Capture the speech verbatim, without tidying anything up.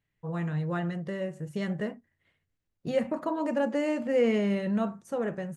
Bueno, igualmente se siente. Y después como que traté de no sobrepensar